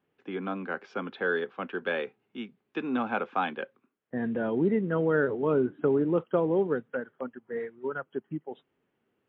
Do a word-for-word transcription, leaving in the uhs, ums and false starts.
the Ununga Cemetery at Funter Bay. He didn't know how to find it. And uh, we didn't know where it was, so we looked all over inside of Funter Bay. We went up to people's